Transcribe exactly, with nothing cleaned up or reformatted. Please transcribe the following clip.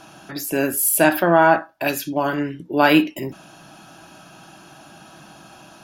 the Sephirot as one light and